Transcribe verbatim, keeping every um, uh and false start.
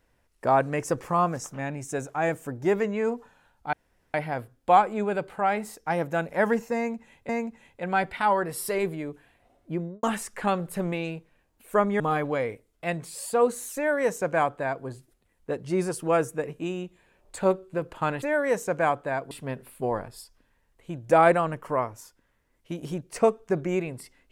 God makes a promise, man. He says, I have forgiven you. I, I have bought you with a price. I have done everything in my power to save you. You must come to me from your my way. And so serious about that was that Jesus was that he took the punishment. Serious about that punishment for us. He died on a cross. He, he took the beatings.